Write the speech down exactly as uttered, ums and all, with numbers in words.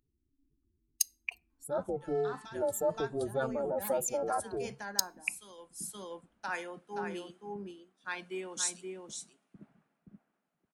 serve serve tayo to me Hideyoshi